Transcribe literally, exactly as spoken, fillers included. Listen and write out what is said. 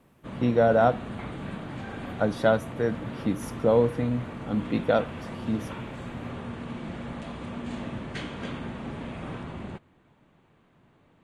He got up, adjusted his clothing, and picked up his